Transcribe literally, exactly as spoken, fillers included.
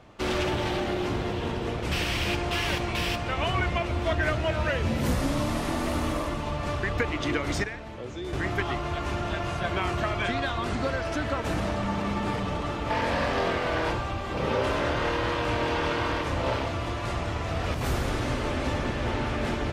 The only motherfucker that won a race. three fifty, G-Dog, you see that? I see it. three fifty. Nah, count that. G-Dog, you go to the street car.